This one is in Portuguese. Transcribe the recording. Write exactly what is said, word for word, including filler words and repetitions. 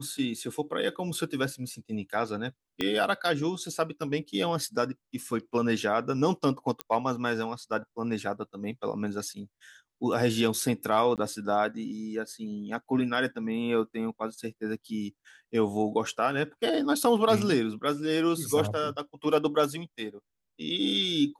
se, se eu for para aí, é como se eu estivesse me sentindo em casa, né? Porque Aracaju, você sabe também que é uma cidade que foi planejada, não tanto quanto Palmas, mas é uma cidade planejada também, pelo menos assim, a região central da cidade e assim, a culinária também eu tenho quase certeza que eu vou gostar, né? Porque nós somos brasileiros, brasileiros gostam da cultura do Brasil inteiro. E